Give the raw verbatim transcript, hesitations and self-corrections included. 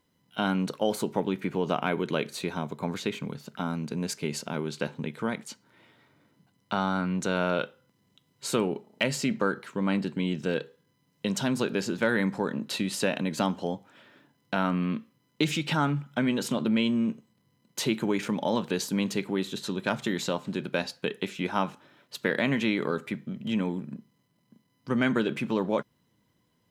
and also probably people that I would like to have a conversation with. And in this case, I was definitely correct. And uh, so S C Burke reminded me that in times like this, it's very important to set an example. Um, if you can, I mean, it's not the main takeaway from all of this. The main takeaway is just to look after yourself and do the best. But if you have spare energy, or if people, you know, remember that people are watching.